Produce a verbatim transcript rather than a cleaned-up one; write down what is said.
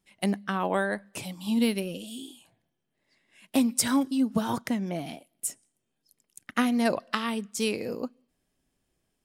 in our community. And don't you welcome it? I know I do.